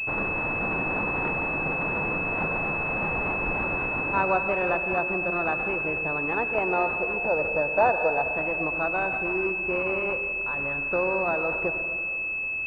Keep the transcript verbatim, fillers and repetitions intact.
Aguacero en la ciudad en torno a las seis de esta mañana que nos hizo despertar con las calles mojadas y que alertó a los que